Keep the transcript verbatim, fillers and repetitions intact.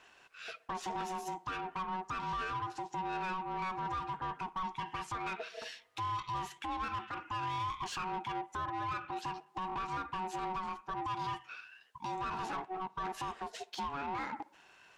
Escriban a partir de esa pensando responder y darles algunos consejos que van a